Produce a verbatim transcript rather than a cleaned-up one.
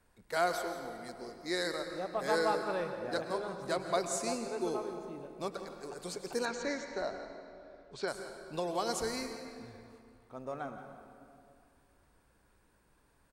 Caso, movimiento de tierra. Ya pasaron eh, tres. Ya, ya, no, ya van cinco. No, entonces, esta es la sexta. O sea, nos lo van a seguir condonando.